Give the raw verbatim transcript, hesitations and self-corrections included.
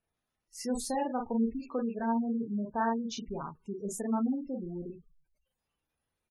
Si osserva come piccoli granuli metallici piatti, estremamente duri.